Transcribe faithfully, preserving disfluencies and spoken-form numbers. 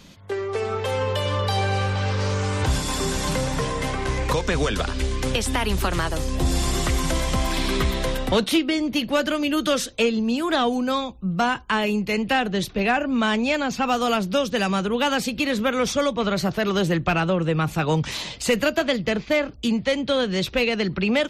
COPE Huelva. Estar informado. ocho y veinticuatro minutos, el Miura uno va a intentar despegar mañana sábado a las dos de la madrugada. Si quieres verlo solo podrás hacerlo desde el parador de Mazagón. Se trata del tercer intento de despegue del primer